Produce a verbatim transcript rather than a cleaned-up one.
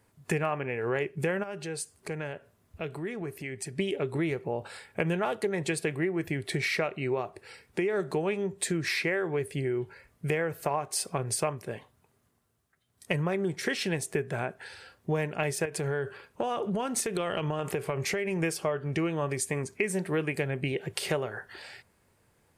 denominator, right? They're not just going to agree with you to be agreeable, and they're not going to just agree with you to shut you up. They are going to share with you their thoughts on something. And my nutritionist did that when I said to her, well, one cigar a month, if I'm training this hard and doing all these things, isn't really going to be a killer.